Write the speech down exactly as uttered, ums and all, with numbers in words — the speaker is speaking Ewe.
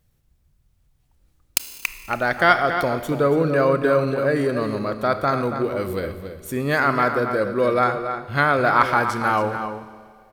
Aɖaka etɔ̃ tu ɖe wo nɔewo ɖe ŋu eye nɔnɔmetata nogo eve si nye amadede blɔ la hã le axadzi na wo.